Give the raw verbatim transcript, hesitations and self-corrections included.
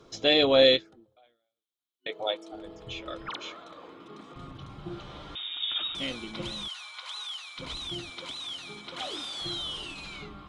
Stay away from fire. Take light time to charge. Handyman.